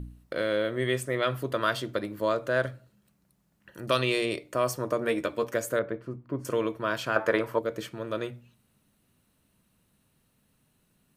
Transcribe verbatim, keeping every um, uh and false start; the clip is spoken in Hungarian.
ö, művész néven fut, a másik pedig Walter. Dani, te azt mondtad még itt a podcast előtt, hogy tudsz róluk más háttérinfokat is mondani.